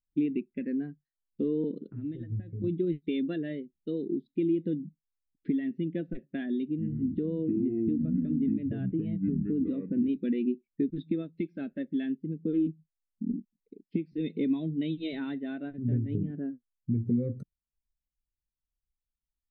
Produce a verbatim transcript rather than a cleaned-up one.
लिए दिक्कत है ना। तो हमें बिल्कुल लगता है बिल्कुल। कोई जो स्टेबल है तो उसके लिए तो फ्रीलांसिंग कर सकता है, लेकिन जो जिसके ऊपर कम जिम्मेदारी है तो उसको जॉब करनी पड़ेगी, क्योंकि उसके बाद फिक्स आता है। फ्रीलांसिंग में कोई फिक्स अमाउंट नहीं है, आज आ रहा है कल नहीं बिल्कुल आ रहा। बिल्कुल और